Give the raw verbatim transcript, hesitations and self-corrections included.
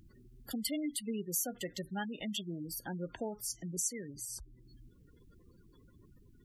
continued to be the subject of many interviews and reports in the series.